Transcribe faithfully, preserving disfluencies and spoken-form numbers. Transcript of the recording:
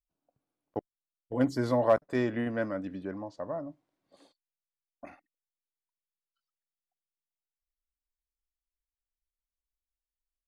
Pour une saison ratée lui-même individuellement, ça va, non?